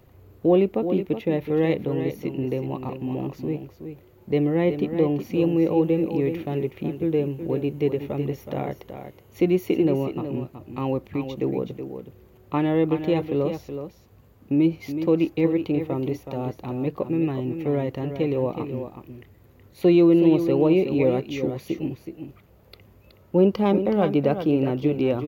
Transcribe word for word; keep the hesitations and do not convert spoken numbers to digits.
Only for people try to write down the sitting them what happen amongst we. Them write it down same way how them hear it from the people them what it did from the start. See the sitting them what happen and we preach the word. Honorable Theophilus, me study everything from the start and make up my mind to write and tell you what happen. So you will know say what you hear are true sitting. When time Herod did a king in Judea,